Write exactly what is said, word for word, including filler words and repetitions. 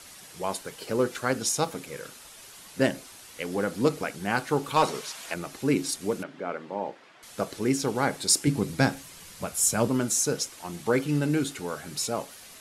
whilst the killer tried to suffocate her. Then, it would have looked like natural causes and the police wouldn't have got involved. The police arrived to speak with Beth, but seldom insist on breaking the news to her himself.